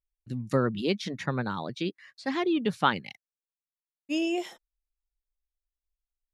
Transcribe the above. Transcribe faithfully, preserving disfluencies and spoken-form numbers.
the verbiage and terminology. So how do you define it? We